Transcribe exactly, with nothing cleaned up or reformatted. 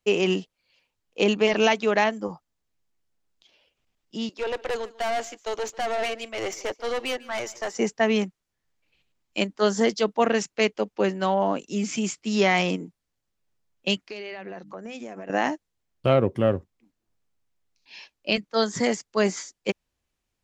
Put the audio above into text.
el, el verla llorando. Y yo le preguntaba si todo estaba bien y me decía, todo bien, maestra, sí está bien. Entonces yo por respeto pues no insistía en, en querer hablar con ella, ¿verdad? Claro, claro. Entonces pues... Eh,